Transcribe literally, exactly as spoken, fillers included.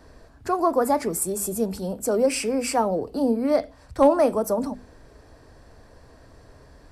中国国家主席习近平九月十日上午应约同美国总统